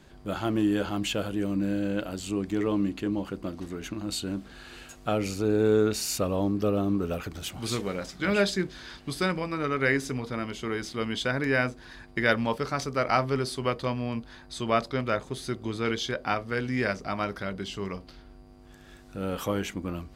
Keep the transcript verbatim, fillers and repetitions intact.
و همه همشهریان عزیز و گرامی که ما خدمتگزارشون هستیم عرض سلام دارم به در خدمت شما. بزرگوار هستید. جناب داشتید دوستان با عنوان رئیس محترم شورای اسلامی شهر یزد، اگر موافق هستید در اول صحبتامون صحبت کنیم در خصوص گزارش اولی از عملکرد شورا. خواهش میکنم.